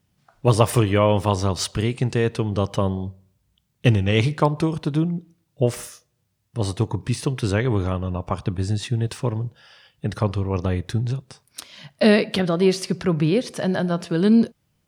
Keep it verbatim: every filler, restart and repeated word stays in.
Was dat voor jou een vanzelfsprekendheid om dat dan in een eigen kantoor te doen? Of was het ook een piste om te zeggen, we gaan een aparte business unit vormen in het kantoor waar dat je toen zat? Uh, ik heb dat eerst geprobeerd en, en dat willen